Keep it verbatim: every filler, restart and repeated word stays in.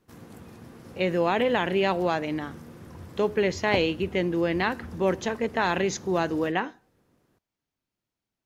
Edo are larriagoa dena, toplessa egiten duenak bortxaketa arriskua duela?